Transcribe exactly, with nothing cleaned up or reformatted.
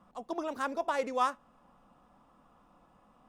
เอาก็มึงรำคาญมึงก็ไปดิวะ